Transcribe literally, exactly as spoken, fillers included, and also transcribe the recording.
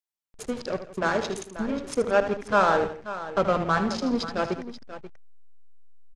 Nicht auf Fleisch ist viel zu radikal, aber manchen nicht radikal.